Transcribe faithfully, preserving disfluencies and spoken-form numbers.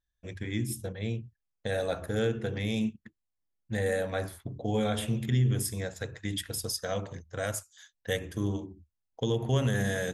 muito isso também. É, Lacan também. É, mas Foucault eu acho incrível, assim, essa crítica social que ele traz, até que tu colocou, né?